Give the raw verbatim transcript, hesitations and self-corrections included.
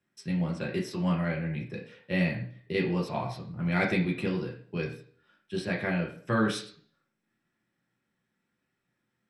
Same ones that it's the one right underneath it, and it was awesome. I mean, I think we killed it with just that kind of first